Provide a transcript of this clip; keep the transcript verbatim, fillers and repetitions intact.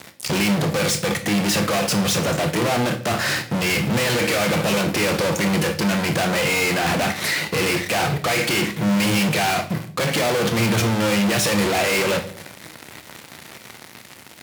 lintuperspektiivissä katsomassa tätä tilannetta, niin meilläkin on aika paljon tietoa pinnitettynä, mitä me ei nähdä. Eli kaikki, mihinkä, kaikki alueet, mihinkä sun jäsenillä ei ole